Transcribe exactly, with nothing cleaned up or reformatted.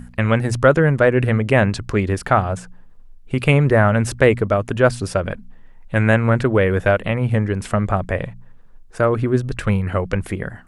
And when his brother invited him again to plead his cause, he came down and spake about the justice of it, and then went away without any hindrance from Pompey. So he was between hope and fear.